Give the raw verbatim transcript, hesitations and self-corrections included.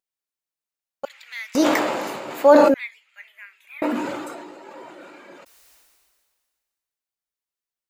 Magic fourth magic பண்ணி காமிக்கிறேன்.